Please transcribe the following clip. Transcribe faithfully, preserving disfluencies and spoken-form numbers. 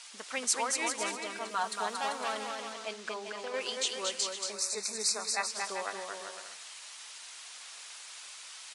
The prince ordered them to come out one by one and go through each wood and stood himself at the door.